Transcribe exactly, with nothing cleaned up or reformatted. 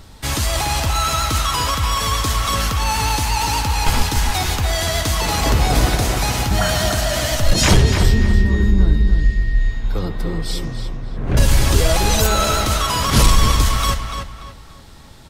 やるな。